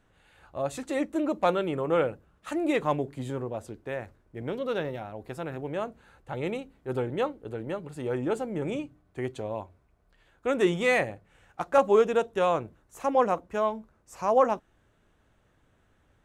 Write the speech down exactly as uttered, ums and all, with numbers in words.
어, 실제 일 등급 받는 인원을 한 개 과목 기준으로 봤을 때 몇 명 정도 되느냐라고 계산을 해보면 당연히 여덟 명, 여덟 명, 그래서 열여섯 명이 되겠죠. 그런데 이게 아까 보여드렸던 삼월 학평, 사월 학